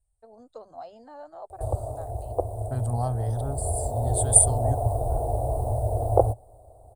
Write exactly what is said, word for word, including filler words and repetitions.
Pregunto, no hay nada nuevo para contarme. Pero a ver, si eso es obvio.